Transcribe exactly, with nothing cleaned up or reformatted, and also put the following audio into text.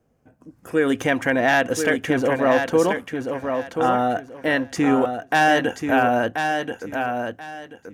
Clearly, Cam trying to add a start to his overall total, to his overall total, uh, and to uh, add to uh, add uh,